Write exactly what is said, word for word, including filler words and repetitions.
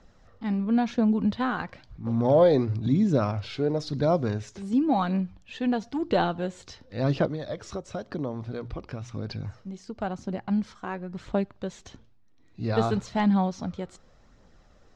Einen wunderschönen guten Tag. Moin, Lisa, schön, dass du da bist. Simon, schön, dass du da bist. Ja, ich habe mir extra Zeit genommen für den Podcast heute. Finde ich super, dass du der Anfrage gefolgt bist. Ja. Bis ins Fanhaus und jetzt